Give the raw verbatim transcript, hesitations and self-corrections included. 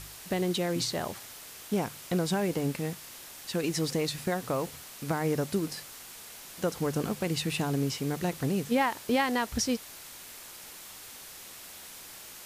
Ben en Jerry's zelf. Ja, en dan zou je denken, zoiets als deze verkoop, waar je dat doet, dat hoort dan ook bij die sociale missie, maar blijkbaar niet. Ja, ja, nou precies.